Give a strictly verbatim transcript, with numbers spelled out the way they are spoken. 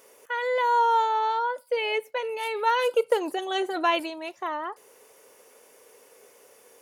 ฮัลโหลซิสเป็นไงบ้างคิดถึงจังเลยสบายดีไหมคะ